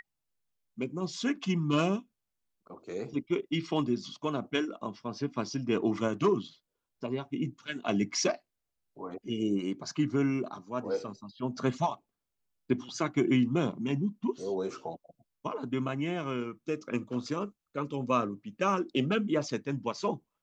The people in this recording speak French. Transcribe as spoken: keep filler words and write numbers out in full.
Maintenant, ceux qui meurent, okay. c'est qu'ils font des, ce qu'on appelle en français facile des overdoses. C'est-à-dire qu'ils prennent à l'excès ouais. et, parce qu'ils veulent avoir ouais. des sensations très fortes. C'est pour ça qu'eux, ils meurent. Mais nous tous, ouais, je comprends. Voilà, de manière euh, peut-être inconsciente, quand on va à l'hôpital, et même il y a certaines boissons